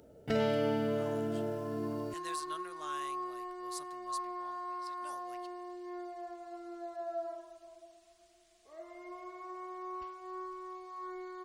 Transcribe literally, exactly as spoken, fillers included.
knowledge. And there's an underlying, like, well, something must be wrong with it. It's like, no, like...